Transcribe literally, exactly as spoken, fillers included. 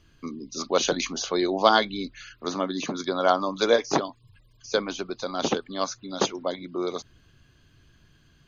zgłaszaliśmy swoje uwagi, rozmawialiśmy z generalną dyrekcją. Chcemy, żeby te nasze wnioski, nasze uwagi były roz...